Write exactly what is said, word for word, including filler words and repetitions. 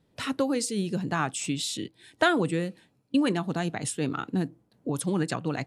它都会是一个很大的趋势。当然我觉得因为你要活到一百岁嘛，那我从我的角度来